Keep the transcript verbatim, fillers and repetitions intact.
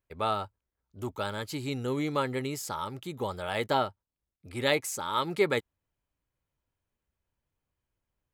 हेबा, दुकानाची ही नवी मांडणी सामकी गोंदळायता. गिरायक सामकें बे